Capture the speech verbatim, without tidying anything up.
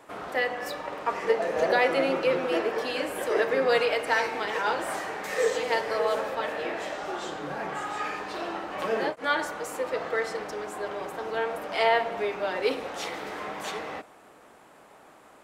That the, the guy didn't give me the keys, so everybody attacked my house. We had a lot of fun here. That's not a specific person to miss the most. I'm gonna miss everybody.